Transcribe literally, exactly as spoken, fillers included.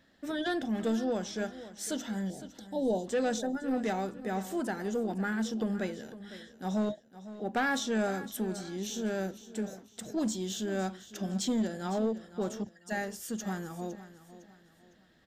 身份认同就是我是四川人，我这个身份认同比较比较复杂，就是我妈是东北人，然后我爸是祖籍是就户籍是重庆人，然后我出生在四川，然后